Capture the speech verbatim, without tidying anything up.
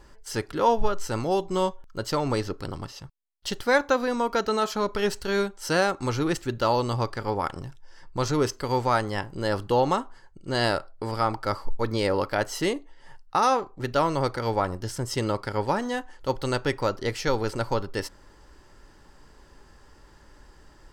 Це кльово, це модно, на цьому ми і зупинимося. Четверта вимога до нашого пристрою – це можливість віддаленого керування. Можливість керування не вдома, не в рамках однієї локації, а віддаленого керування, дистанційного керування. Тобто, наприклад, якщо ви знаходитесь